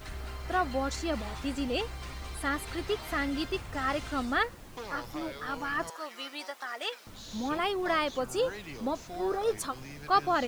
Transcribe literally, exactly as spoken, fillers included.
सत्र वर्षीय भतिजीले सांस्कृतिक सांगीतिक कार्यक्रममा आफ्नो आवाजको विविधताले मलाई उडाएपछि म पुरै छक्क परे।